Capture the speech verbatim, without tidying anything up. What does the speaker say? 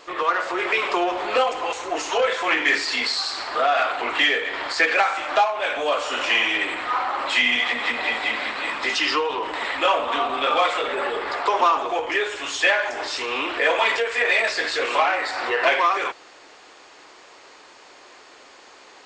Dória foi e inventou. Não, os dois foram imbecis, né? Porque você grafitar um negócio de, de, de, de, de, de, de tijolo, não, o negócio do, tomado. do começo do século, sim, é uma interferência que você faz. E é tomado.